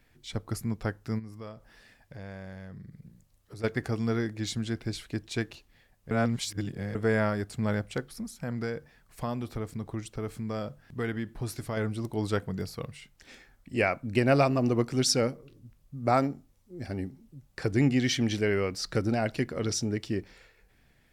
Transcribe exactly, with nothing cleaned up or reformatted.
şapkasını taktığınızda e, özellikle kadınları girişimciye teşvik edecek öğrenmiş veya yatırımlar yapacak mısınız? Hem de founder tarafında, kurucu tarafında böyle bir pozitif ayrımcılık olacak mı diye sormuş. Ya genel anlamda bakılırsa ben hani kadın girişimcileri ve kadın erkek arasındaki